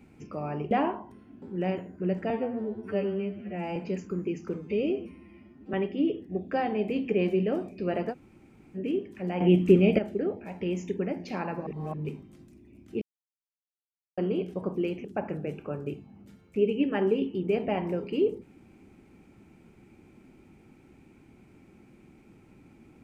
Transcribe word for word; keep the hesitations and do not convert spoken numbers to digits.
తీసుకోవాలి. ఇలా ముల ములక్కాడ ముక్కల్ని ఫ్రై చేసుకుని తీసుకుంటే మనకి ముక్క అనేది గ్రేవీలో త్వరగా ఉంది, అలాగే తినేటప్పుడు ఆ టేస్ట్ కూడా చాలా బాగుంటుంది. మళ్ళీ ఒక ప్లేట్లో పక్కన పెట్టుకోండి. తిరిగి మళ్ళీ ఇదే ప్యాన్లోకి